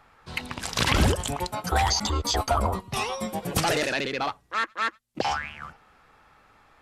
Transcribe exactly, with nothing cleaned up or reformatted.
Class teacher.